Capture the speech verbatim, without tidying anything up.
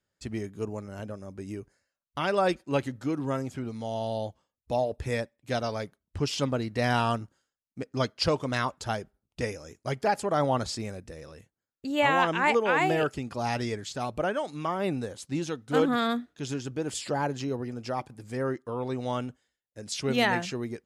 to be a good one, and I don't know about you. I like like a good running through the mall, ball pit, gotta like push somebody down, like choke them out type daily. Like that's what I want to see in a daily. Yeah, I want a I, little I, American Gladiator style, but I don't mind this. These are good because uh-huh. there's a bit of strategy. Are we going to drop at the very early one and swim yeah. and make sure we get